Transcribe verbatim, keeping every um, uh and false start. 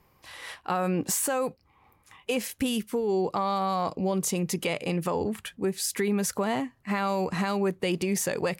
Um, so if people are wanting to get involved with Streamer Square, how how would they do so? Where